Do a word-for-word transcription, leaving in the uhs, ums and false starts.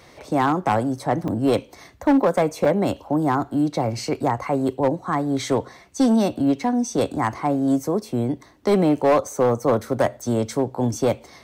平阳岛裔传统乐通过在全美弘扬与展示亚太裔文化艺术，纪念与彰显亚太裔族群对美国所做出的杰出贡献，